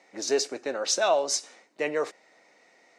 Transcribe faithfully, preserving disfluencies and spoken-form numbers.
exists within ourselves, then you're